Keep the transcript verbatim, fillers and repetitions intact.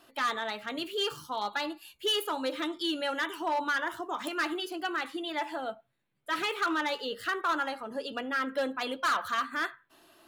การอะไรคะนี่พี่ขอไปนี่พี่ส่งไปทั้งอีเมลนะโทรมาแล้วเขาบอกให้มาที่นี่ฉันก็มาที่นี่แล้วเธอจะให้ทำอะไรอีกขั้นตอนอะไรของเธออีกมันนานเกินไปหรือเปล่าคะฮะ